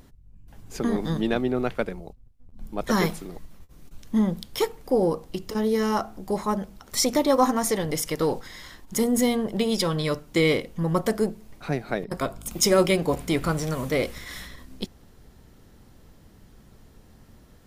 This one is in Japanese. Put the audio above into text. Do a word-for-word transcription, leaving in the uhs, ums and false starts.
その南の中でもまた別の、うん、結構イタリア語は私イタリア語話せるんですけど、全然リージョンによってもう全くなんか違う言語っていう感じなので、